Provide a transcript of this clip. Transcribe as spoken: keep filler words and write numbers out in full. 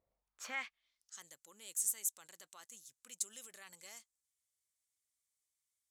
ச்சே, அந்த பொண்ணு எக்ஸசைஸ் பண்றத பார்த்து இப்படி சொல்லி விடுறானுங்க.